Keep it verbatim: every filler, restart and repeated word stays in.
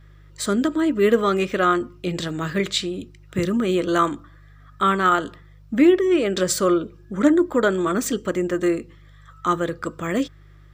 சொந்தமாய் வீடு வாங்குகிறான் என்ற மகிழ்ச்சி, பெருமை எல்லாம். ஆனால் வீடு என்ற சொல் உடனுக்குடன் மனசில் பதிந்தது. அவருக்கு பழகி